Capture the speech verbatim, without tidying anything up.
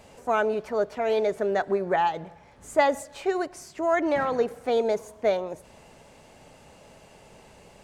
from Utilitarianism that we read says two extraordinarily famous things.